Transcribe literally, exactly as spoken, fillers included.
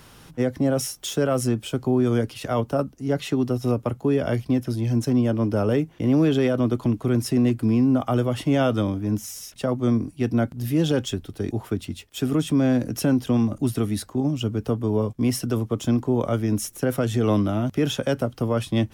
Jak nieraz trzy razy przekołują jakieś auta, jak się uda, to zaparkuje, a jak nie, to zniechęceni jadą dalej. Ja nie mówię, że jadą do konkurencyjnych gmin, no ale właśnie jadą, więc chciałbym jednak dwie rzeczy tutaj uchwycić. Przywróćmy centrum uzdrowisku, żeby to było miejsce do wypoczynku, a więc strefa zielona. Pierwszy etap to właśnie